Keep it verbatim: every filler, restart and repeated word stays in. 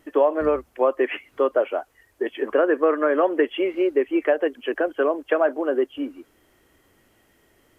oamenilor poate fi tot așa. Deci, într-adevăr, noi luăm decizii, de fiecare dată încercăm să luăm cea mai bună decizie.